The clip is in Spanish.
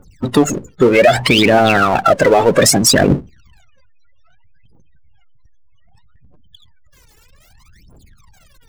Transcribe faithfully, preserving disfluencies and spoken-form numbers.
tú tuvieras que ir a, a trabajo presencial.